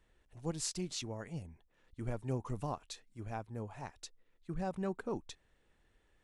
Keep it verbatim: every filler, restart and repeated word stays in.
And what estates you are in? You have no cravat, you have no hat, you have no coat.